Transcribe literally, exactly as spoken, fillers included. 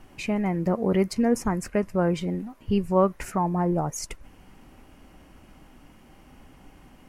and the original Sanskrit version he worked from are lost.